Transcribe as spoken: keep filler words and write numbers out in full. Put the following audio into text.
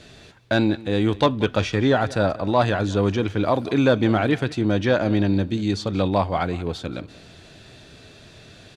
أن يطبق شريعة الله عز وجل في الأرض إلا بمعرفة ما جاء من النبي صلى الله عليه وسلم.